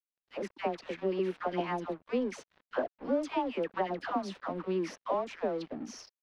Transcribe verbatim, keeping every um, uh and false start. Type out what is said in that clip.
expected leave from the hands of Greece, but we'll take it when it comes from Greece or Trojans.